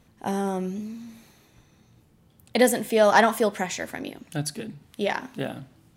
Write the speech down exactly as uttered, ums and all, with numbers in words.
Um, it doesn't feel, I don't feel pressure from you. That's good. Yeah. Yeah.